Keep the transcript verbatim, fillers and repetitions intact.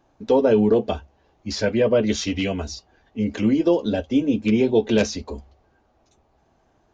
en toda Europa y sabía varios idiomas, incluido latín y griego clásico.